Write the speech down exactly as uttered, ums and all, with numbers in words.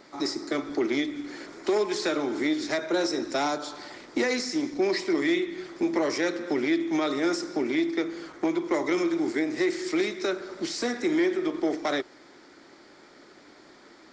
Desse campo político, todos serão vistos, representados, e aí sim construir um projeto político, uma aliança política, onde o programa de governo reflita o sentimento do povo paraibano.